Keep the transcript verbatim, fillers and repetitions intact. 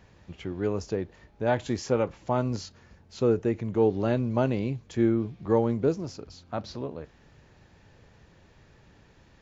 to real estate. They actually set up funds so that they can go lend money to growing businesses. Absolutely.